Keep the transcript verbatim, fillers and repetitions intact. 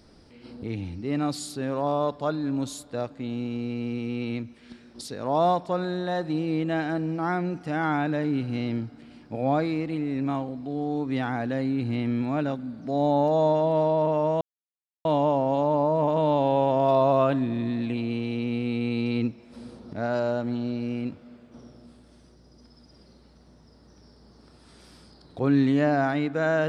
اهدنا الصراط المستقيم صراط الذين أنعمت عليهم غير المغضوب عليهم ولا الضالين آمين. قل يا عبادي